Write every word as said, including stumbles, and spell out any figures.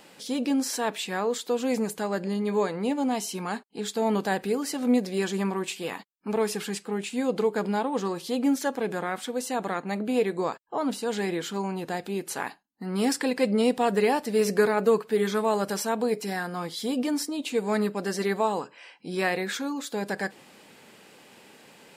Хиггинс сообщал, что жизнь стала для него невыносима и что он утопился в Медвежьем ручье. Бросившись к ручью, друг обнаружил Хиггинса, пробиравшегося обратно к берегу. Он все же решил не топиться. Несколько дней подряд весь городок переживал это событие, но Хиггинс ничего не подозревал. Я решил, что это как...